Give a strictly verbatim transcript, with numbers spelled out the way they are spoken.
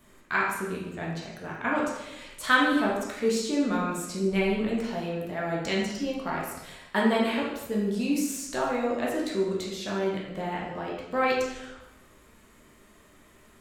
Absolutely go and check that out. Tammy helps Christian mums to name and claim their identity in Christ, and then helps them use style as a tool to shine their light bright.